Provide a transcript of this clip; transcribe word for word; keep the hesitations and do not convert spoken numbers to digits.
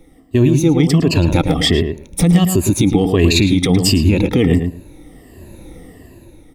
有一些维州的厂家表示，参加此次进博会是一种企业的个人